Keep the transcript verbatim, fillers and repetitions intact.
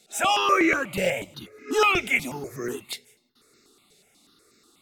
So you're dead. You'll get over it.